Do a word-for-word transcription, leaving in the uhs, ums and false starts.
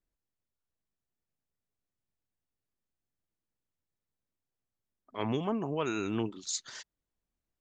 عموما هو النودلز.